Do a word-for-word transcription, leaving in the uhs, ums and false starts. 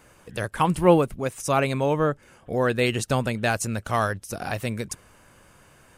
they're comfortable with, with sliding him over, or they just don't think that's in the cards. I think it's